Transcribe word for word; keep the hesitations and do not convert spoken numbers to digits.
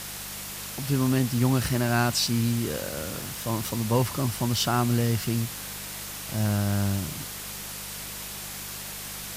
op dit moment de jonge generatie uh, van, van de bovenkant van de samenleving uh,